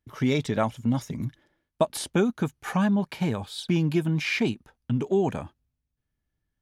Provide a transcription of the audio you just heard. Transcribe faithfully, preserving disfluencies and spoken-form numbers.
created out of nothing, but spoke of primal chaos being given shape and order.